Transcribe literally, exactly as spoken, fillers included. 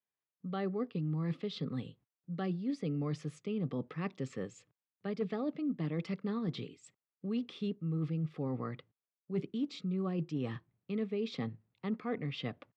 By working more efficiently, by using more sustainable practices, by developing better technologies, we keep moving forward. With each new idea, innovation, and partnership,